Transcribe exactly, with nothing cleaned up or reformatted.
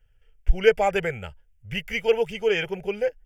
ফুলে পা দেবেন না। বিক্রি করবো কি করে এরকম করলে?